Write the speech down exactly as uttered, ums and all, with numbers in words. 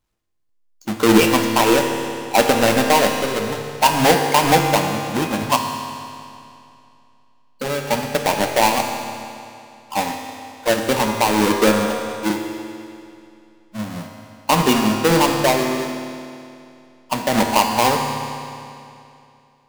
Cô dạng hôm sau á, ở trong đây nó có một cái link tám mươi mốt, tám mươi mốt cộng biết mình đúng không? Cái con cái tập ở trong á, à, trên cái hôm sau ở trên ấn tìm cái hôm sau hôm sau một hộp thôi.